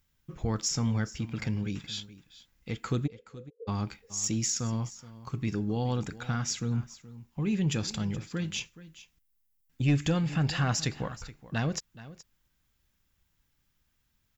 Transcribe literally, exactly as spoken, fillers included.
report somewhere people can read it. It could be a blog, seesaw, could be the wall of the classroom, or even just on your fridge. You've done fantastic work. Now it's